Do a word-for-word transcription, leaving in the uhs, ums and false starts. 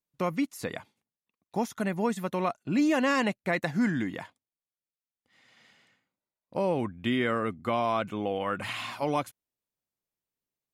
kertoa vitsejä, koska ne voisivat olla liian äänekkäitä hyllyjä. Oh dear God, Lord. Ollaanko